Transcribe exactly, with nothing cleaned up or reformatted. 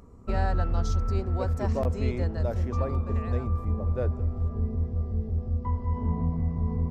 للناشطين وتحديدا ناشطين اثنين في بغداد.